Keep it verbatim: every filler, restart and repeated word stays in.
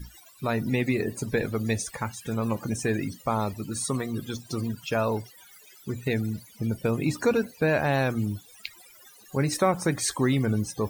like maybe it's a bit of a miscast, and I'm not going to say that he's bad, but there's something that just doesn't gel with him in the film. He's good at the um, when he starts like screaming and stuff.